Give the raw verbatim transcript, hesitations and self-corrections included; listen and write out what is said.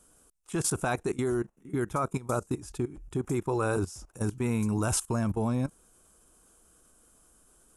Just the fact that you're you're talking about these two two people as as being less flamboyant.